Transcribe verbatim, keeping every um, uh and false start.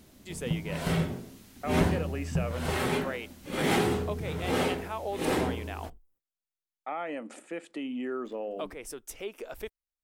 What did you say you get? Oh, I get at least seven. Great, great. Okay, and, and how old are you now? I am fifty years old. Okay, so take a fifty